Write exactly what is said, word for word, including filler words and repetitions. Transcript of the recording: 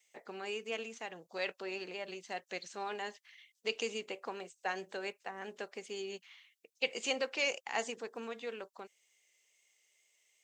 como de idealizar un cuerpo, de idealizar personas, de que si te comes tanto de tanto, que si... que Siento que así fue como yo lo conocí